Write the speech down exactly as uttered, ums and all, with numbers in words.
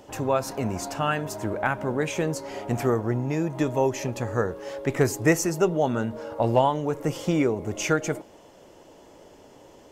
to us in these times through apparitions and through a renewed devotion to her, because this is the woman, along with the healed, the Church of